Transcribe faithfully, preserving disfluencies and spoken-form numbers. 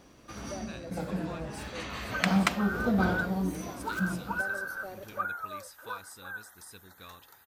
The police, fire service, the civil guard,